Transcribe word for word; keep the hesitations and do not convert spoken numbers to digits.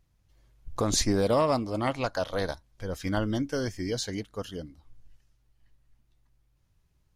Consideró abandonar la carrera, pero finalmente decidió seguir corriendo.